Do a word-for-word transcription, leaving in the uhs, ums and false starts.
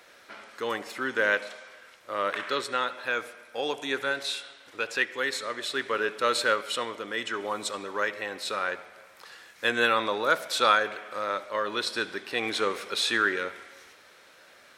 Going through that, uh, it does not have all of the events that take place, obviously, but it does have some of the major ones on the right-hand side. And then on the left side uh, are listed the kings of Assyria.